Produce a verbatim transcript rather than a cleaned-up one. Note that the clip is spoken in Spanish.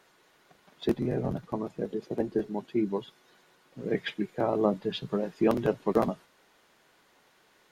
Se dieron a conocer diferentes motivos para explicar la desaparición del programa.